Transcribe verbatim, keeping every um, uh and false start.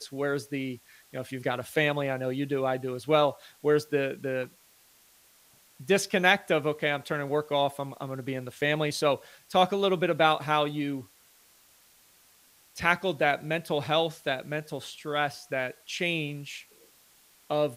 Where's the, you know, if you've got a family, I know you do, I do as well. Where's the, the disconnect of, okay, I'm turning work off. I'm, I'm going to be in the family. So talk a little bit about how you tackled that mental health, that mental stress, that change of